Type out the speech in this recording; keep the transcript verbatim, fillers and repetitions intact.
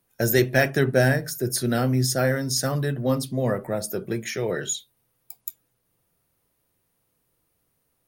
As they packed their bags, the tsunami sirens sounded once more across the bleak shores.